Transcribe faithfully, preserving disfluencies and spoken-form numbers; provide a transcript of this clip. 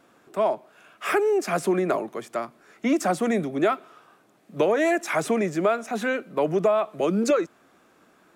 한 자손이 나올 것이다. 이 자손이 누구냐? 너의 자손이지만 사실 너보다 먼저